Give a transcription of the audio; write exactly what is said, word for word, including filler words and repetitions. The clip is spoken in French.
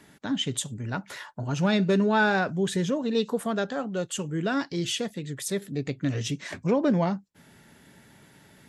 temps chez Turbulent. On rejoint Benoît Beauséjour. Il est cofondateur de Turbulent et chef exécutif des technologies. Bonjour, Benoît.